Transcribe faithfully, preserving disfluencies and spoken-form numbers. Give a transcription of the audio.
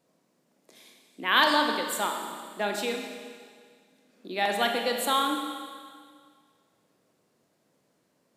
Now, I love a good song, don't you? You guys like a good song?